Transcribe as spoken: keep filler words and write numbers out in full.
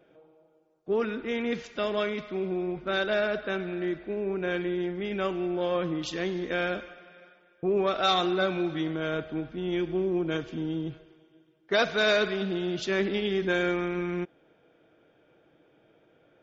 قل إن افتريته فلا تملكون لي من الله شيئا هو أعلم بما تفيضون فيه كفى به شهيدا